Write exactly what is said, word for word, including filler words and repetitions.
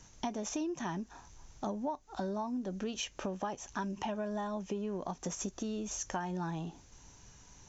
At the same time, a walk along the bridge provides unparalleled view of the city's skyline.